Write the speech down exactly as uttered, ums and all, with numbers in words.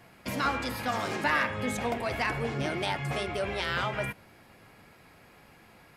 Maldições, factos com coisa ruim, meu neto vendeu minha alma.